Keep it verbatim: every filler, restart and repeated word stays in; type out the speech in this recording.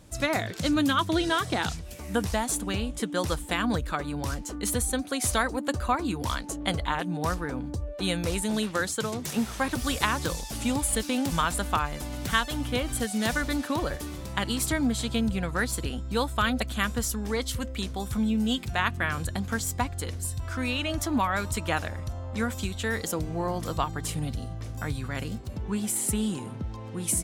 It's fair in Monopoly Knockout. The best way to build a family car you want is to simply start with the car you want and add more room. The amazingly versatile, incredibly agile, fuel-sipping Mazda five. Having kids has never been cooler. At Eastern Michigan University, you'll find a campus rich with people from unique backgrounds and perspectives, creating tomorrow together. Your future is a world of opportunity. Are you ready? We see you. We see